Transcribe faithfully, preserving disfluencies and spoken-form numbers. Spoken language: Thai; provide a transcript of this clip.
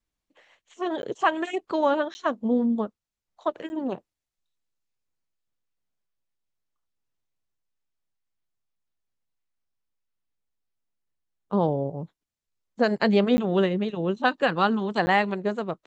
ทั้งทั้งน่ากลัวทั้งหักมุมอ่ะโคตรอึ้งอ่ะอ๋อฉันอันเนี้ยไม่รู้เลยไม่รู้ถ้าเกิดว่ารู้แต่แรกมันก็จะแบบ